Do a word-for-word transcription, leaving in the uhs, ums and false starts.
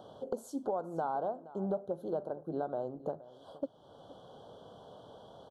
e si può andare in doppia fila tranquillamente.